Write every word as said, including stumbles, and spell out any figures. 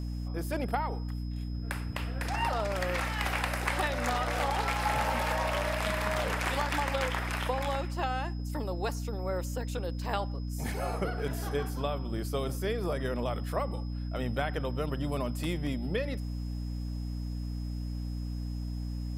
It's Sidney Powell. Hey, Michael. You like my little bolo tie? It's from the Western wear section at Talbot's. it's, it's lovely. So it seems like you're in a lot of trouble. I mean, back in November, you went on T V many